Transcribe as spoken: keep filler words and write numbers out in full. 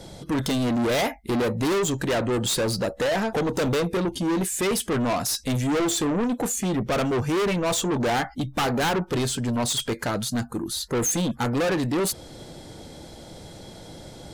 por quem Ele é, Ele é Deus, o Criador dos céus e da terra, como também pelo que Ele fez por nós. Enviou o seu único Filho para morrer em nosso lugar e pagar o preço de nossos pecados na cruz. Por fim, a glória de Deus